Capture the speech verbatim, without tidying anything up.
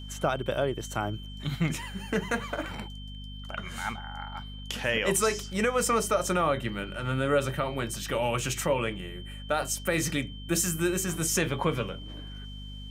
started a bit early this time. Banana. Chaos. It's like, you know when someone starts an argument and then they realise I can't win, so just go, oh, I was just trolling you. That's basically, this is the, this is the Civ equivalent.